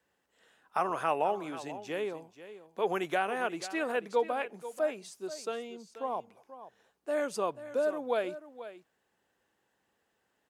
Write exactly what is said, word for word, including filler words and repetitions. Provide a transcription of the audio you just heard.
I don't know how long he was in jail, but when he got out, he still had to go back and face the same problem. There's a better way